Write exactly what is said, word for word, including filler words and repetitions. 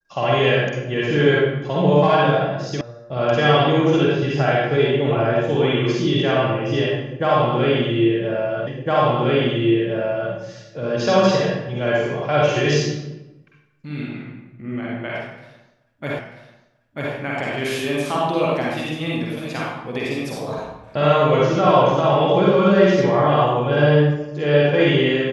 行业也是蓬勃发展，希望呃这样优质的题材可以用来作为游戏这样的媒介，让我们得以呃让我们得以呃呃消遣，应该说还有学习。嗯，明白。哎哎，那感觉时间差不多了，感谢今天你的分享，我得先走了。呃，我知道我知道，我们回头再一起玩儿嘛，我们呃可以